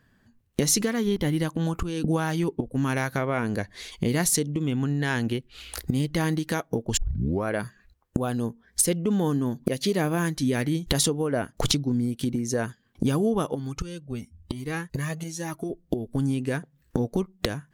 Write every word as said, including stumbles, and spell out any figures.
Yasigala yeetalira ku mutwe gwayo okumala akabanga era seddume munnange n'etandika okusuwala. Wano seddume ono yakiraba nti yali tasobola kukigumiikiriza. Yawuuba omutwe gwe era n'agezaako okunyiga, okutta